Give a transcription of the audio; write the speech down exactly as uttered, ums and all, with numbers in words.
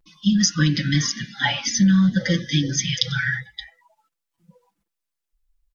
He was going to miss the place and all the good things he had learned.